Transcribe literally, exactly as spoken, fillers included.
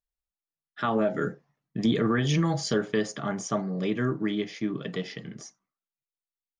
However, the original surfaced on some later reissue editions.